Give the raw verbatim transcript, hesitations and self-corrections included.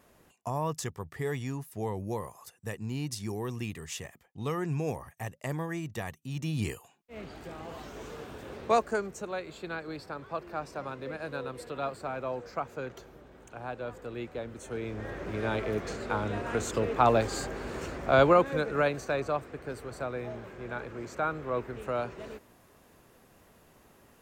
All to prepare you for a world that needs your leadership. Learn more at emory dot e d u. Welcome to the latest United We Stand podcast. I'm Andy Mitten and I'm stood outside Old Trafford ahead of the league game between United and Crystal Palace. Uh, we're hoping that the rain stays off because we're selling United We Stand. We're hoping for a